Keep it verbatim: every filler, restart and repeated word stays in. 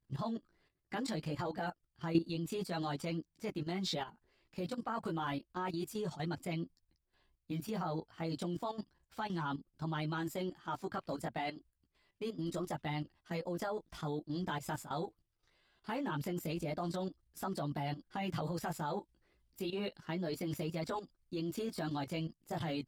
唔通緊隨其後嘅係認知障礙症，即係 dementia， 其中包括埋阿爾茲海默症。然之後係中風、肺癌同埋慢性下呼吸道疾病。呢五種疾病係澳洲頭五大殺手。喺男性死者當中，心臟病係頭號殺手。至於喺女性死者中，認知障礙症則係